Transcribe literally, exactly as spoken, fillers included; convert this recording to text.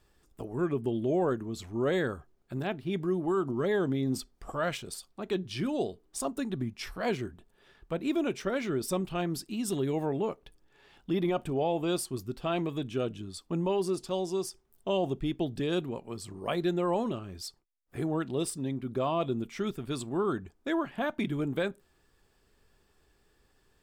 The word of the Lord was rare, and that Hebrew word rare means precious, like a jewel, something to be treasured. But even a treasure is sometimes easily overlooked. Leading up to all this was the time of the judges, when Moses tells us all the people did what was right in their own eyes. They weren't listening to God and the truth of His word. They were happy to invent